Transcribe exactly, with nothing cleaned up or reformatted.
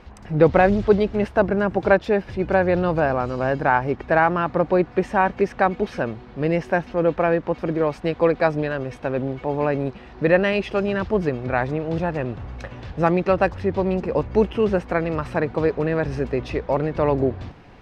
Dopravní podnik města Brna pokračuje v přípravě nové lanové dráhy, která má propojit Pisárky s kampusem. Ministerstvo dopravy potvrdilo s několika změnami stavební povolení, vydané již loni na podzim drážním úřadem. Zamítlo tak připomínky odpůrců ze strany Masarykovy univerzity či ornitologů.